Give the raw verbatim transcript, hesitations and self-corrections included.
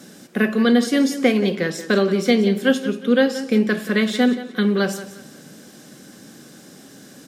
Recomanacions tècniques per al disseny d'infraestructures que interfereixen amb les